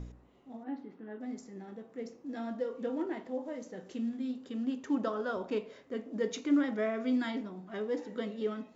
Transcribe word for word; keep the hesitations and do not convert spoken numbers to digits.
or else is eleven is another place. Now the the one I told her is the Kim-Lee Kim-Lee two dollar. Okay, the the chicken rice very nice, know. I always go and eat one.